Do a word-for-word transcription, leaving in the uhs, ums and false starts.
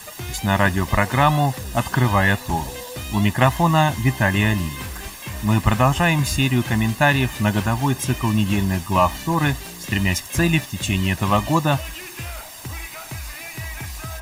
на радиопрограмму «Открывая Тору». У микрофона Виталий Алиник. Мы продолжаем серию комментариев на годовой цикл недельных глав Торы, стремясь к цели в течение этого года